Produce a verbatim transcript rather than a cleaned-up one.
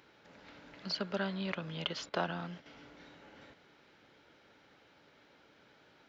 забронируй мне ресторан